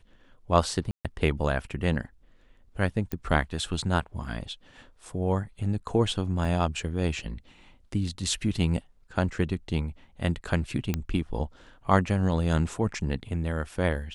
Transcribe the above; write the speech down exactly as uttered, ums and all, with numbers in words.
while sitting at table after dinner. But I think the practice was not wise, for in the course of my observation, these disputing, contradicting, and confuting people are generally unfortunate in their affairs,